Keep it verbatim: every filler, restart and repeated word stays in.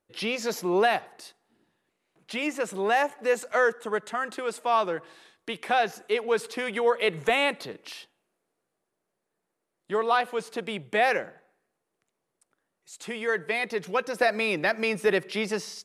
Jesus left. Jesus left this earth to return to his Father because it was to your advantage. Your life was to be better. It's to your advantage. What does that mean? That means that if Jesus